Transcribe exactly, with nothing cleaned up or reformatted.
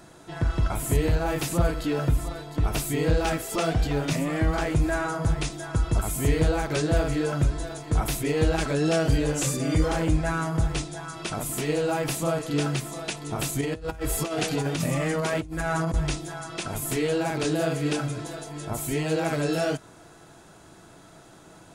I feel like fuck you, I feel like fuck you, and right now, I feel like I love you, I feel like I love you, see right now, I feel like fuck you, I feel like fuck you, and right now, I feel like I love you, I feel like I love you.